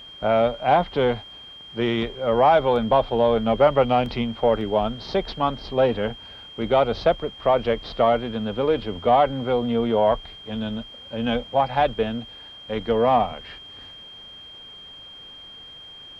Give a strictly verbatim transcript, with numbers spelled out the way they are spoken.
Uh, after the arrival in Buffalo in November nineteen forty-one, six months later, we got a separate project started in the village of Gardenville, New York, in, an, in a, what had been a garage.